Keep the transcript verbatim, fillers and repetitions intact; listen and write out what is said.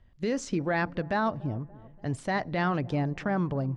This he wrapped about him, and sat down again trembling.